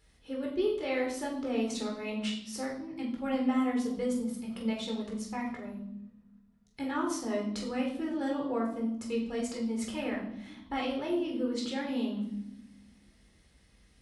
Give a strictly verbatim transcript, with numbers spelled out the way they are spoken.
He would be there some days to arrange certain important matters of business in connection with his factory, and also to wait for the little orphan to be placed in his care by a lady who was journeying.